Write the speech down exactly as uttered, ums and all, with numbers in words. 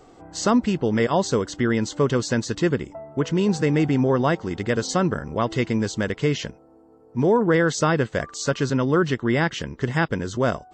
Some people may also experience photosensitivity, which means they may be more likely to get a sunburn while taking this medication. More rare side effects such as an allergic reaction could happen as well.